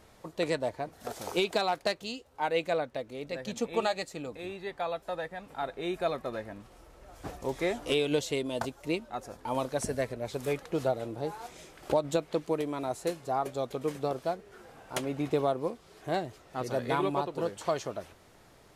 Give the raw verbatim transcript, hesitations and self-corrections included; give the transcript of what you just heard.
থেকে দেখান এই কালারটা কি আর এই কালারটা কি, এটা কিছুক্ষণ আগে ছিল। এই যে কালারটা দেখেন আর এই কালারটা দেখেন। ওকে, এই হলো সেই ম্যাজিক ক্রিম। আচ্ছা, আমার কাছে দেখেন রাশেদ ভাই, একটু দাঁড়ান ভাই, পর্যাপ্ত পরিমাণ আছে, যার যতটুকু দরকার আমি দিতে পারবো। হ্যাঁ, এটা দাম মাত্র ছয়শো টাকা।